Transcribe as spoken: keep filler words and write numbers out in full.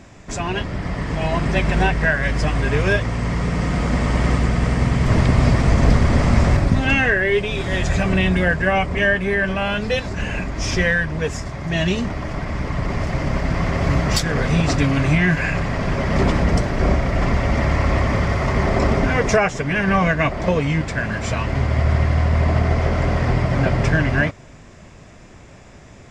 On it. Well, I'm thinking that car had something to do with it. Alrighty, guys, coming into our drop yard here in London. Shared with many. Not sure what he's doing here. Never trust them. You never know if they're going to pull a U-turn or something. End up turning right.